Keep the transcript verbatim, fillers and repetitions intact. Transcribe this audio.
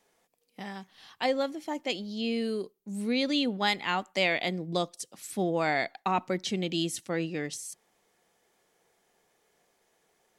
Yeah. I love the fact that you really went out there and looked for opportunities for yourself.